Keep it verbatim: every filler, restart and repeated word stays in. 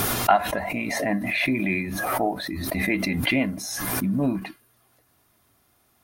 After his and Shelley's forces defeated Jin's, he moved